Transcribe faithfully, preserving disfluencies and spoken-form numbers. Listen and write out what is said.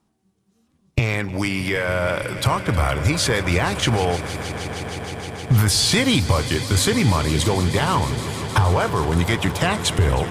And we uh, talked about it. He said the actual, the city budget, the city money is going down. However, when you get your tax bill,